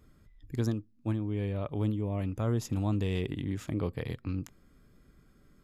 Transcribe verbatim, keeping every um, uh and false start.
Because in when we are, when you are in Paris in one day, you think, okay, I'm